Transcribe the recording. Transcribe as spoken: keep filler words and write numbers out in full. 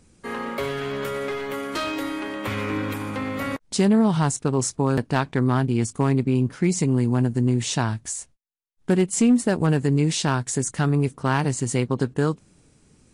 General Hospital spoil that Doctor Monty is going to be increasingly one of the new shocks. But it seems that one of the new shocks is coming if Gladys is able to build